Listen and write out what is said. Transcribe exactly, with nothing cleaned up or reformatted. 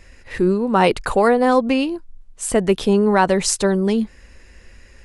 "Who might Coronel be?" said the king rather sternly.